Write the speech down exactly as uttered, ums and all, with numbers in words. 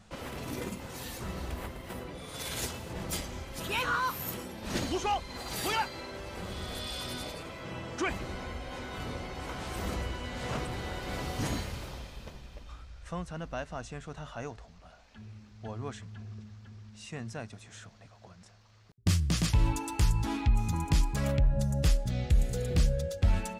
别跑！无双，回来！追！方才的白发仙说他还有同伴，我若是你，现在就去守那个棺材。